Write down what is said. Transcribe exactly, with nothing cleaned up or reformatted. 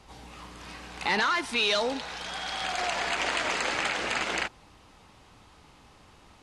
And I feel